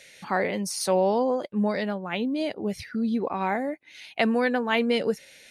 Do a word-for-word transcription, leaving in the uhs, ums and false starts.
heart and soul, more in alignment with who you are and more in alignment with